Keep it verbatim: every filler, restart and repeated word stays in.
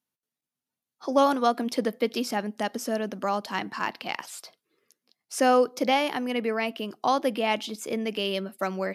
Hello and welcome to the fifty-seventh episode of the Brawl Time podcast. So today I'm going to be ranking all the gadgets in the game from where